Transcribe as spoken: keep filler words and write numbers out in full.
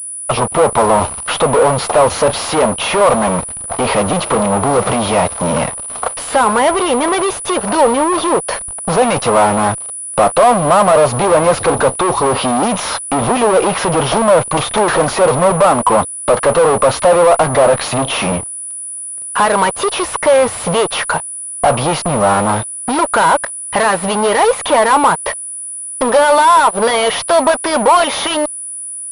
по полу, чтобы он стал совсем черным, и ходить по нему было приятнее. Самое время навести в доме уют, заметила она. Потом мама разбила несколько тухлых яиц и вылила их содержимое в пустую консервную банку, под которую поставила огарок свечи. «Ароматическая свечка», — объяснила она. «Ну как, разве не райский аромат? Главное, чтобы ты больше не...»